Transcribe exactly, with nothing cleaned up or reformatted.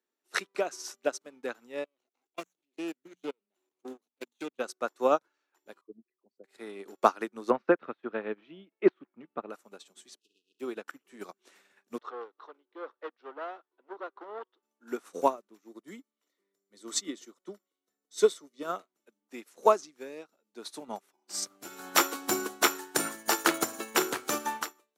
fricasse de la semaine dernière, inspirée du jeune pour Telsio Jazz Patois. La chronique consacrée au parler de nos ancêtres sur R F J est soutenue par la Fondation Suisse pour les vidéos et la culture. Notre chroniqueur Ed Jola nous raconte le froid d'aujourd'hui, mais aussi et surtout se souvient des froids hivers de son enfance.